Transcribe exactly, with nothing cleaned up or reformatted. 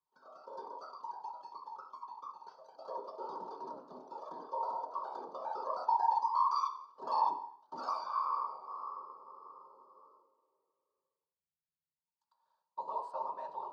Hello, fellow mandolin